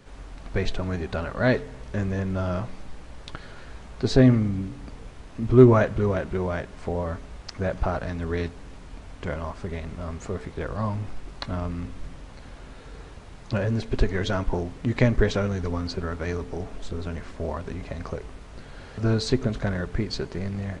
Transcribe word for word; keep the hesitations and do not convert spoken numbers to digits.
based on whether you've done it right. And then uh, the same blue white blue white blue white for that part, and the red turn off again um, for if you get it wrong. Um, in this particular example, you can press only the ones that are available, so there's only four that you can click. The sequence kind of repeats at the end there.